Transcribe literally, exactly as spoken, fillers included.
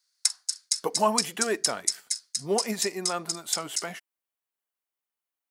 But why would you do it, Dave? What is it in London that's so special?